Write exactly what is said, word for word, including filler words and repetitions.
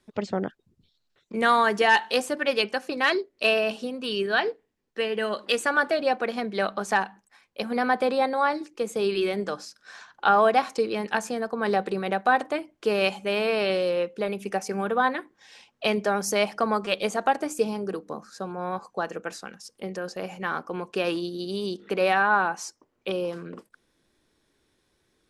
persona. No, ya ese proyecto final es individual, pero esa materia, por ejemplo, o sea, es una materia anual que se divide en dos. Ahora estoy bien, haciendo como la primera parte, que es de planificación urbana. Entonces, como que esa parte sí es en grupo, somos cuatro personas. Entonces, nada, como que ahí creas em,